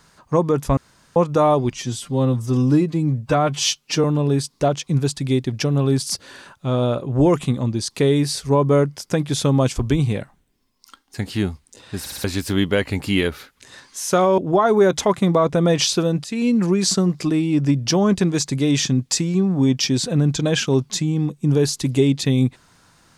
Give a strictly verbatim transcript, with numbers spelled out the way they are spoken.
Robert van Orde, which is one of the leading Dutch journalists, Dutch investigative journalists uh, working on this case. Robert, thank you so much for being here. Thank you. It's a pleasure to be back in Kiev. So why we are talking about M H seventeen, recently the Joint Investigation Team, which is an international team investigating